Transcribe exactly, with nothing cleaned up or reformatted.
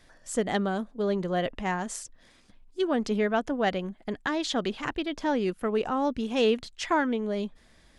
said Emma, willing to let it pass. "You want to hear about the wedding, and I shall be happy to tell you, for we all behaved charmingly."